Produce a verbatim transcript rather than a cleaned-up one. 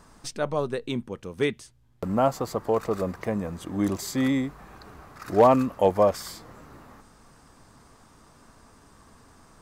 about the import of it. NASA supporters and Kenyans will see one of us